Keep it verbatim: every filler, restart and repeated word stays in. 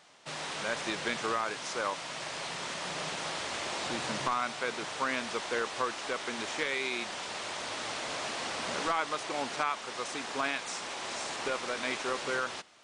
That's the adventure ride itself. See some fine feathered friends up there perched up in the shade. That ride must go on top because I see plants, stuff of that nature up there.